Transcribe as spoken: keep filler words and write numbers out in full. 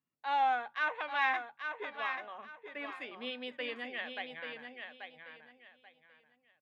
เอออ้าวทำไมอ้าวผิดหวังเหรอธีมสีมีมีธีมยังไงแต่งงานยังไงแต่งงาน